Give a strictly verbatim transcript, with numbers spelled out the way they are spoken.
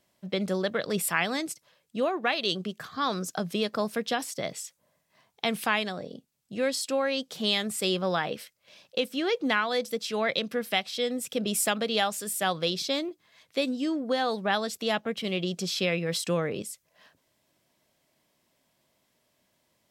have been deliberately silenced, your writing becomes a vehicle for justice. And finally, your story can save a life. If you acknowledge that your imperfections can be somebody else's salvation, then you will relish the opportunity to share your stories.